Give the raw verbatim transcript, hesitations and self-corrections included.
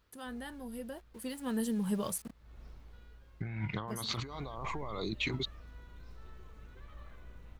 تبقى عندها الموهبه وفي ناس ما عندهاش الموهبه اصلا. امم اه انا بس اصل في واحد اعرفه على يوتيوب